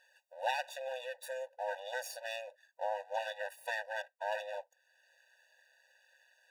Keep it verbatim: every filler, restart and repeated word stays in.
watching on YouTube or listening on one of your favorite audio